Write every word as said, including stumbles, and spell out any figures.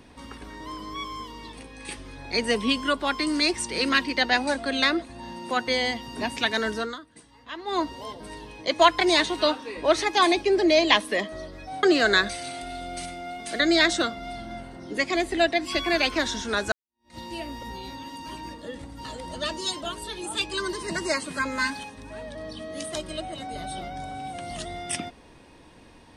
এই যে ভিগ্রো potting mixed, এই মাটিটা ব্যবহার করলাম পটে গাছ লাগানোর জন্য। আম্মু এই পটটা নিয়ে আসো তো, ওর সাথে অনেক কিন্তু নেইল আছে, নিও না, ওটা নিয়ে আসো, যেখানে ছিল ওটা সেখানে রেখে আসো শোনা। রাজি এই বক্সটা রিসাইকেলের মধ্যে ফেলে দিয়ে আসো, কান্না রিসাইকেলে ফেলে দিয়ে আসো।